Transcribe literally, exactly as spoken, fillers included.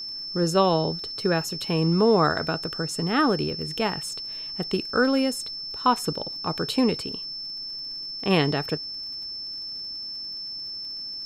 resolved to ascertain more about the personality of his guest at the earliest possible opportunity. And after